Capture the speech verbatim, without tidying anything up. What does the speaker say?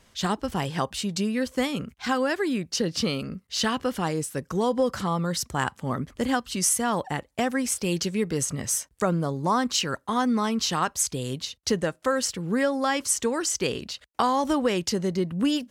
Shopify helps you do your thing, however you cha-ching. Shopify is the global commerce platform that helps you sell at every stage of your business. From the launch your online shop stage to the first real-life store stage, all the way to the did we